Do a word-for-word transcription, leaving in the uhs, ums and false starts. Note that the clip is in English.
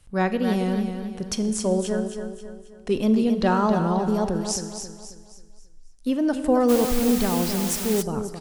Raggedy Ann, the Tin Soldier, the Indian Doll, and all the others. Even the four little penny dolls in the school box.